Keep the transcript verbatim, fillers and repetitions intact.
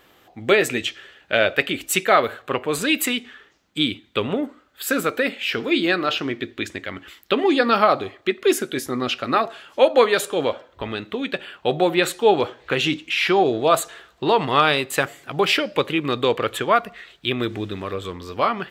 безліч е, таких цікавих пропозицій, і тому все за те, що ви є нашими підписниками. Тому я нагадую, підписуйтесь на наш канал, обов'язково коментуйте, обов'язково кажіть, що у вас ламається, або що потрібно доопрацювати, і ми будемо разом з вами